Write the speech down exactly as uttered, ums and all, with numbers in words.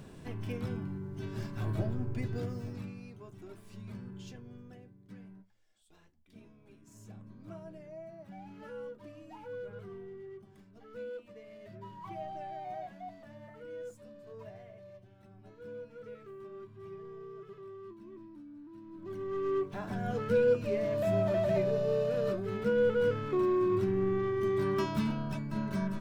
I won't be believe what the future may bring, but give me some money and I'll be around. I'll be there together and that is the plan. I'll be there for you. I'll be here for you.